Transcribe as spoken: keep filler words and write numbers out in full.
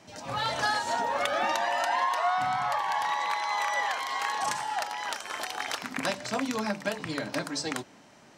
Like some of you have been here every single